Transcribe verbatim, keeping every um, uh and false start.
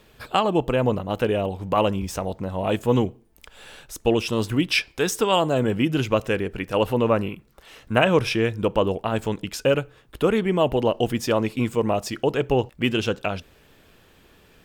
alebo priamo na materiáloch v balení samotného iPhoneu. Spoločnosť Which testovala najmä výdrž batérie pri telefonovaní. Najhoršie dopadol iPhone iks er, ktorý by mal podľa oficiálnych informácií od Apple vydržať až